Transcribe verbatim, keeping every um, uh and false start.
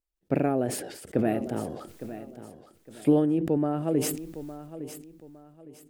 Prales vzkvétal. Sloni pomáhali